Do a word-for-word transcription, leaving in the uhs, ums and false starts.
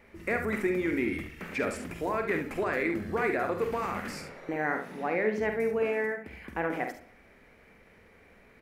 Everything you need, just plug and play right out of the box. There aren't wires everywhere. I don't have